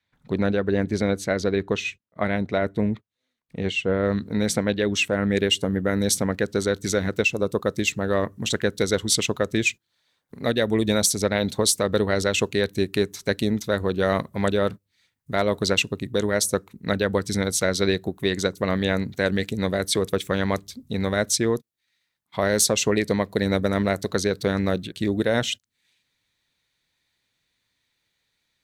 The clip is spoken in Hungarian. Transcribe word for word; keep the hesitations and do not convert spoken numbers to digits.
hogy nagyjából ilyen tizenöt százalékos arányt látunk, és uh, néztem egy é u-s felmérést, amiben néztem a kétezer-tizenhetes adatokat is, meg a, most a kétezer-húszasokat is. Nagyjából ugyanezt az arányt hozta a beruházások értékét tekintve, hogy a, a magyar vállalkozások, akik beruháztak, nagyjából tizenöt százalékuk végzett valamilyen termékinnovációt vagy folyamat innovációt. Ha ezt hasonlítom, akkor én ebben nem látok azért olyan nagy kiugrást.